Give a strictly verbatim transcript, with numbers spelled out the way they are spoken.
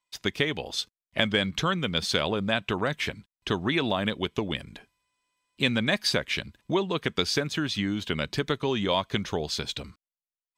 the cables, and then turn the nacelle in that direction to realign it with the wind. In the next section, we'll look at the sensors used in a typical yaw control system.